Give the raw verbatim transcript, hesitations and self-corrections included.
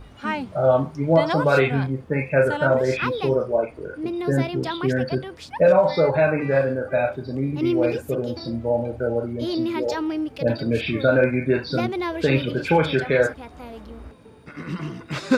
Hi. Um, you want somebody who you think has a foundation sort of like this. And also having that in their past is an easy way to put in some vulnerability and some, and some issues. I know you did some things with the choice your character.